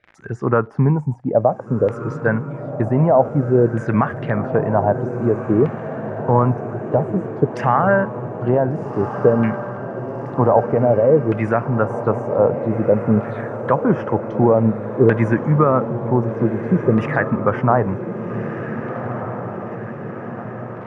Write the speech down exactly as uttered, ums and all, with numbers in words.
ist oder zumindest wie erwachsen das ist, denn wir sehen ja auch diese, diese Machtkämpfe innerhalb des I S B und das ist total realistisch, denn oder auch generell so die Sachen, dass, dass äh, diese ganzen Doppelstrukturen oder diese über, wo sich so die Zuständigkeiten überschneiden.